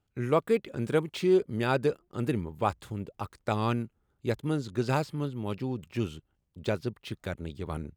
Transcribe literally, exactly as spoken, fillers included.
لۄکٕٹۍ أنٛدرَم چھِ میٛادٕ أنٛدرِمہِ وَتھ ہُنٛد اکھ تان یَتھ منٛز غذاہَس منٛز موجوٗد جُز جذب چھِ کرنہٕ یِوان۔